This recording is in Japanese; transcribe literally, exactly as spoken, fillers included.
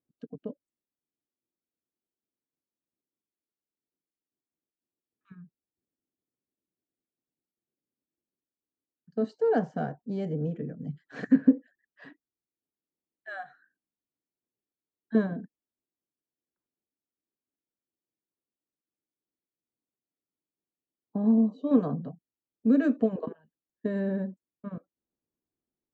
ってこと？うん。そしたらさ、家で見るよね。うん。うん。ああ、そうなんだ。グルポンがへえ、うん。